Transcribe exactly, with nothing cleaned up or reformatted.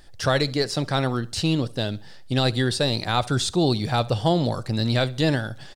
Try to get some kind of routine with them. You know, like you were saying, after school, you have the homework and then you have dinner